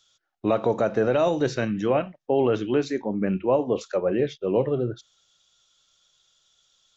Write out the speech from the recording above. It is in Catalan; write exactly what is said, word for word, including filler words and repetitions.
La cocatedral de Sant Joan fou l'església conventual dels cavallers de l'Orde de Sant Joan.